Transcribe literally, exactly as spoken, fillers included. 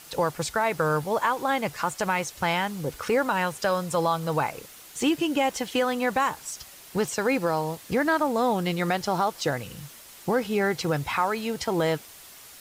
or prescriber will outline a customized plan with clear milestones along the way, so you can get to feeling your best. With Cerebral, you're not alone in your mental health journey. We're here to empower you to live